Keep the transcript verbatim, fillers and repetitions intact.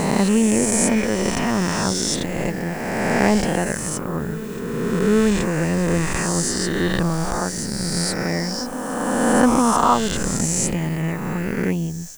as we moved under the townhouses and rented other ruined resident houses with parks and squares. Some positive standing there for the green.